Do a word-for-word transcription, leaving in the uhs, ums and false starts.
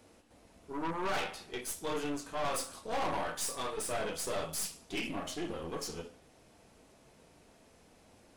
Right. Explosions cause claw marks on the side of subs. Teeth marks too, by the looks of it.